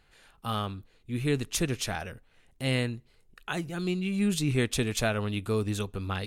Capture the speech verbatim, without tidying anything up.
Um, you hear the chitter chatter, and I, I mean, you usually hear chitter chatter when you go to these open mics.